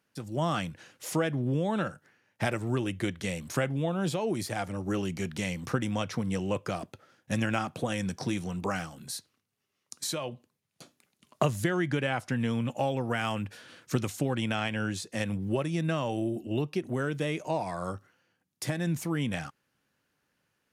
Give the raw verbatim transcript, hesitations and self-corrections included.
line. Fred Warner had a really good game. Fred Warner is always having a really good game, pretty much when you look up, and they're not playing the Cleveland Browns. So a very good afternoon all around for the 49ers. And what do you know? Look at where they are, ten and three now.